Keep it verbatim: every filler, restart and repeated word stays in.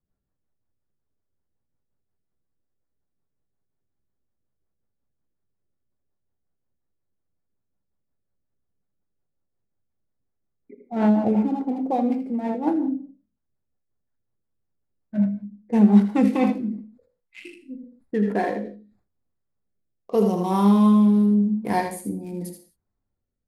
Aa, Orhan Pamuk olma ihtimali var mı? Hı, tamam. Süper. O zaman gelsin yenisi.